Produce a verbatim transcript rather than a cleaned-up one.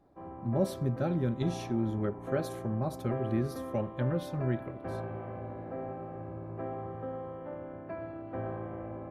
Most Medallion issues were pressed for master release from Emerson Records.